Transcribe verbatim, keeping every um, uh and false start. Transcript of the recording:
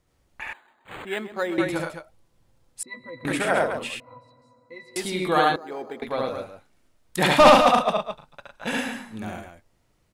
Siempre to... Siempre Contreras. Is Hugh Grant your big brother? No.